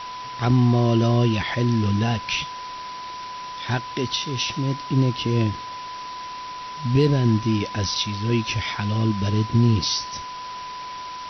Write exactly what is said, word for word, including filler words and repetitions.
اما لا یحل لک، حق چشمت اینه که ببندی از چیزایی که حلال برات نیست.